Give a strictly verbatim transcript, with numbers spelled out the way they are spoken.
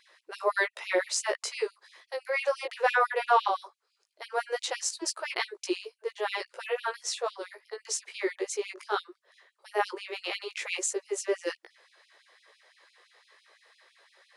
The horrid pair set to, and greedily devoured it all. And when the chest was quite empty, the giant put it on his shoulder and disappeared as he had come, without leaving any trace of his visit.